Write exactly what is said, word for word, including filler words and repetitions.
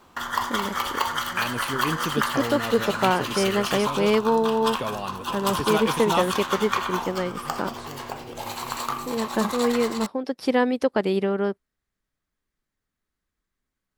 なんだっけ、TikTok とかでなんかよく英語をあの教える人みたいなの結構出てくるじゃないですか。でなんかそういう、まあ、ほんとチラ見とかでいろいろ